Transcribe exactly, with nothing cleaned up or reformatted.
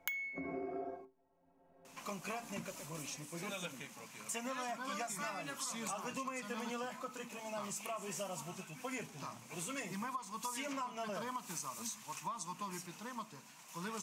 Конкретний категоричний, повірте. Це не легкий крок. Це не легкий, я знаю. А ви думаєте, мені легко три кримінальні справи і зараз бути тут? Повірте. Розумієте? І ми вас готові підтримати зараз. От вас готові підтримати, коли ви